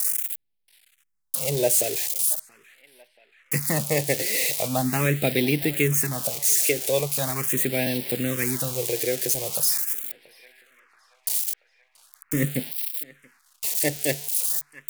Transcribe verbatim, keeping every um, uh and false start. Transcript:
En la sala. Mandaba el papelito y que se notase. Que todos los que van a participar en el torneo Gallitos del Recreo que se notase.